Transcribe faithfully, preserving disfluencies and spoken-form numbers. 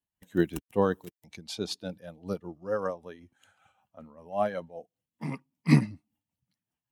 accurate, historically inconsistent, and literarily unreliable.